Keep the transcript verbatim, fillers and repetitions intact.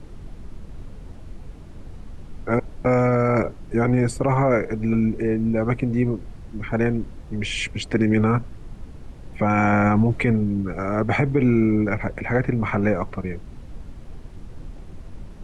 آه يعني الصراحة ال- الأماكن دي حاليا مش بشتري منها. فممكن آه بحب ال- الحاجات المحلية أكتر يعني.